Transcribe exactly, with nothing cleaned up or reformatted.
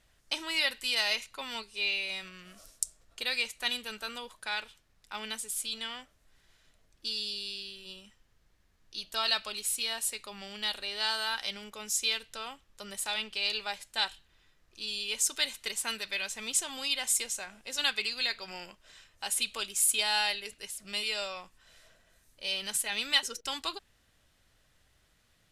Es muy divertida, es como que mm, creo que están intentando buscar a un asesino y, y toda la policía hace como una redada en un concierto donde saben que él va a estar. Y es súper estresante, pero se me hizo muy graciosa. Es una película como así policial, es, es medio... eh, no sé, a mí me asustó un poco.